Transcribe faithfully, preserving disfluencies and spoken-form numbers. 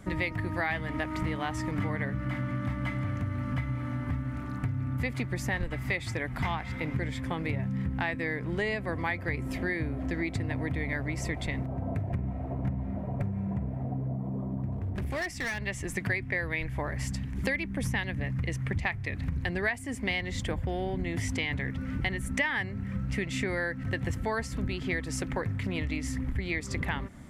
to Vancouver Island up to the Alaskan border. fifty percent of the fish that are caught in British Columbia either live or migrate through the region that we're doing our research in. The forest around us is the Great Bear Rainforest. thirty percent of it is protected, and the rest is managed to a whole new standard. And it's done to ensure that the forest will be here to support communities for years to come.